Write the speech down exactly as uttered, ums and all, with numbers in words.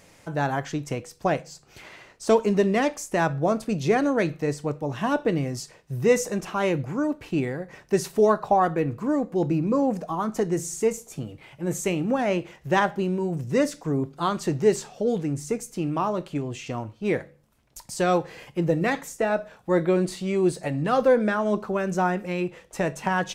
that actually takes place. So in the next step, once we generate this, what will happen is this entire group here, this four carbon group, will be moved onto this cysteine in the same way that we move this group onto this holding sixteen molecule shown here. So in the next step, we're going to use another malonyl coenzyme A to attach